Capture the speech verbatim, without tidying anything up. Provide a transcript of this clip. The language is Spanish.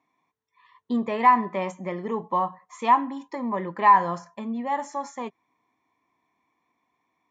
Integrantes del grupo se han visto involucrados en diversos hechos